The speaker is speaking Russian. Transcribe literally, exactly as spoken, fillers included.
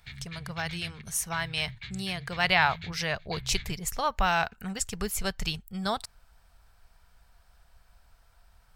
мы говорим с вами, не говоря уже о четыре слова, по-английски будет всего три. Not